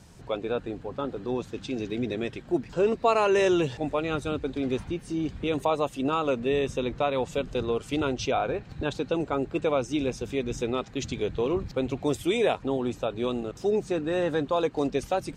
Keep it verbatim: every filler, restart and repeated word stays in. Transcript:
Cantitate importantă, două sute cincizeci de mii de metri cubi. În paralel, Compania Națională pentru Investiții e în faza finală de selectare a ofertelor financiare. Ne așteptăm ca în câteva zile să fie desemnat câștigătorul pentru construirea noului stadion, în funcție de eventuale contestații.